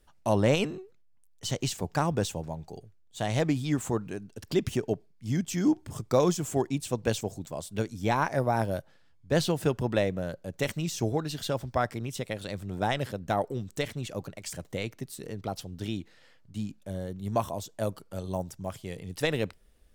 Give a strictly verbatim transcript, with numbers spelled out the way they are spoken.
Alleen, zij is vocaal best wel wankel. Zij hebben hier voor de, het clipje op YouTube gekozen voor iets wat best wel goed was. De, ja, er waren best wel veel problemen uh, technisch. Ze hoorde zichzelf een paar keer niet. Zij kreeg als een van de weinigen daarom technisch ook een extra take. Dit in plaats van drie. Die, uh, je mag als elk uh, land mag je in de tweede rep